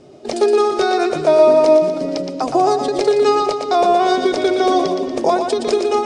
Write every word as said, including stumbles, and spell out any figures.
I want you to know, I want you to know, want you to know.